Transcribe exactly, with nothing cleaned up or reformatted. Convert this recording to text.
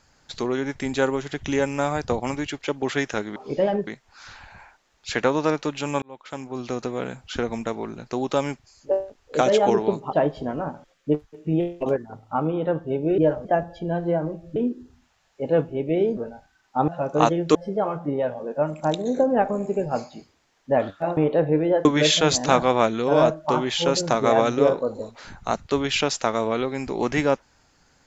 তোরও যদি তিন চার বছরে ক্লিয়ার না হয় তখনও তুই চুপচাপ বসেই থাকবি, এটাই আমি সেটাও তো তাহলে তোর জন্য লোকসান বলতে হতে পারে সেরকমটা বললে। তবু তো আমি কাজ এটাই আমি করব। তো ভা- চাইছি না না যে ক্লিয়ার হবে না, আমি এটা ভেবেই আর চাচ্ছি না যে আমি এই- এটা ভেবেই হবে না আমি সরকারি চাকরি চাচ্ছি যে আমার ক্লিয়ার হবে, কারণ তাই জন্যই তো আমি এখন থেকে ভাবছি। দেখ আমি এটা ভেবে যাচ্ছি আত্মবিশ্বাস নেয় না, থাকা ভালো, তারা পাঁচ ছ আত্মবিশ্বাস বছর থাকা গ্যাপ ভালো, দেওয়ার পর দেয়। আত্মবিশ্বাস থাকা ভালো, কিন্তু অধিক